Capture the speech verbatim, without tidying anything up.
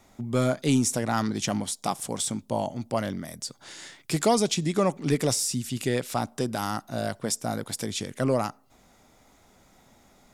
e Instagram, diciamo, sta forse un po', un po' nel mezzo. Che cosa ci dicono le classifiche fatte da eh, questa, questa ricerca? Allora,